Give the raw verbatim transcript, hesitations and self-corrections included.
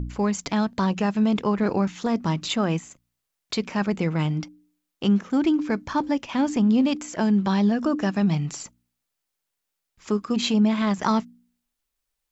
forced out by government order or fled by choice, to cover their rent, including for public housing units owned by local governments. Fukushima has offered